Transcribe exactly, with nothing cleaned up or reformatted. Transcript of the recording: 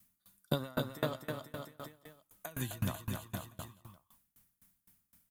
Ad gneɣ.